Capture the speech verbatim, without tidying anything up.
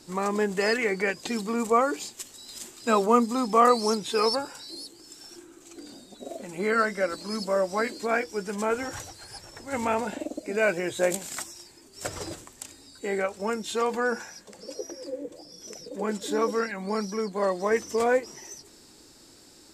Mom and Daddy, I got two blue bars. No, one blue bar, one silver. And here I got a blue bar white flight with the mother. Come here, Mama. Get out here a second. I got one silver, one silver, and one blue bar white flight.